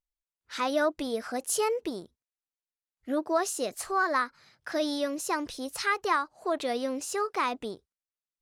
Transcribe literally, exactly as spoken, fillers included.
还有笔和铅笔。如果写错了，可以用橡皮擦掉或者用修改笔。